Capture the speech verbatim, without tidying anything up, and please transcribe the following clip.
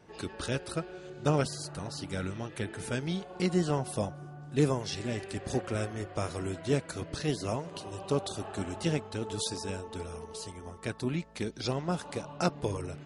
que prêtres, dans l'assistance également quelques familles et des enfants. L'évangile a été proclamé par le diacre présent, qui n'est autre que le directeur diocésain de l'enseignement catholique, Jean-Marc Apol.